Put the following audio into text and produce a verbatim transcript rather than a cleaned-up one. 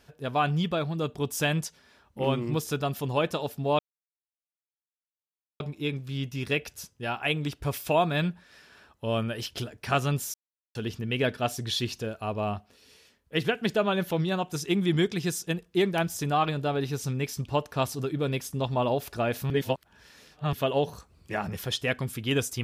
er war nie bei hundert Prozent und mhm. musste dann von heute auf morgen irgendwie direkt, ja, eigentlich performen. Und ich, Cousins, natürlich eine mega krasse Geschichte, aber ich werde mich da mal informieren, ob das irgendwie möglich ist in irgendeinem Szenario, und da werde ich es im nächsten Podcast oder übernächsten nochmal aufgreifen. Auf jeden Fall auch, ja, eine Verstärkung für jedes Team.